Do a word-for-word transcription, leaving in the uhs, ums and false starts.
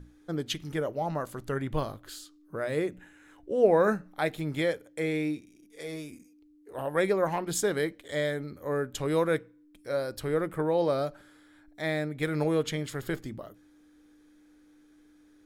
and the chicken kit at Walmart for thirty bucks, right? Or I can get a a, a regular Honda Civic and or Toyota uh, Toyota Corolla and get an oil change for fifty bucks.